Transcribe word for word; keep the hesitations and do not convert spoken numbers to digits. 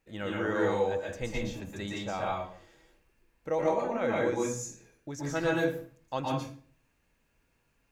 you know, you know real attention for detail. But, but what I want to know was, was, was kind of, entre-